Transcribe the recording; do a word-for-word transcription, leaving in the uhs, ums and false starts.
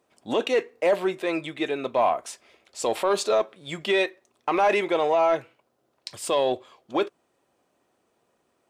Look at everything you get in the box. So first up, you get, I'm not even gonna lie, so with